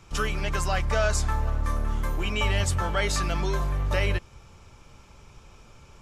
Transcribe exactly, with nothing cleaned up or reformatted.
Street niggas like us, we need inspiration to move day to